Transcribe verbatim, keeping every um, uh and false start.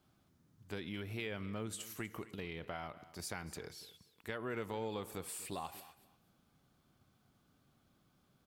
that you hear most frequently about DeSantis. Get rid of all of the fluff.